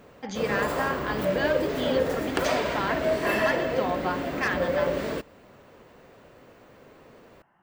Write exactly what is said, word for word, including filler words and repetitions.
Girata al Bird Hill Provincial Park a Manitoba, Canada.